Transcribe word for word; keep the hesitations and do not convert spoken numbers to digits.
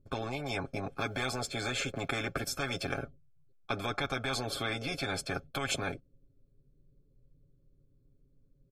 выполнением им обязанностей защитника или представителя. Адвокат обязан в своей деятельности точно